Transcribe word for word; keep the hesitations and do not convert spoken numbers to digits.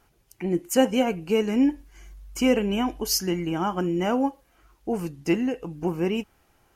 Netta d iɛeggalen n tirni uslelli aɣelnaw, ubeddel n ubrid.